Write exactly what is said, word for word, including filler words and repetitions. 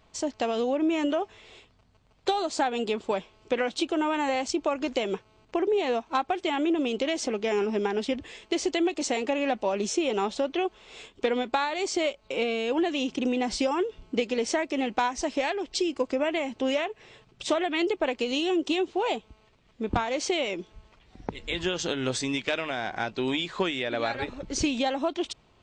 Estaba durmiendo, todos saben quién fue, pero los chicos no van a decir por qué tema. Por miedo. Aparte, a mí no me interesa lo que hagan los demás, ¿no es cierto? De ese tema que se encargue la policía, nosotros. Pero me parece eh, una discriminación de que le saquen el pasaje a los chicos que van a estudiar solamente para que digan quién fue. Me parece... Ellos los indicaron a, a tu hijo y a la barriga. Sí, y a los otros chicos.